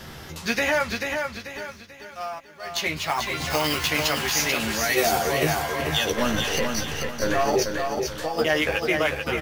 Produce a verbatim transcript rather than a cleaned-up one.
Do they have? Do they have? Do they have? Do they have? Uh, red chain chomper. One with chain chomper scene, right? Yeah, yeah, yeah. Yeah, the one that hits. Yeah, you can see like.